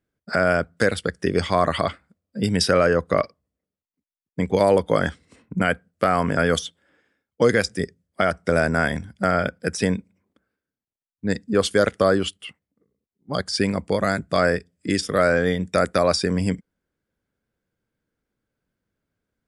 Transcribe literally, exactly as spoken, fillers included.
ää, perspektiiviharha ihmisellä, joka niin kuin alkoi näitä pääomia, jos oikeasti ajattelee näin. Ää, että siinä, niin jos vertaa just vaikka Singaporeen tai Israeliin tai tällaisiin, mihin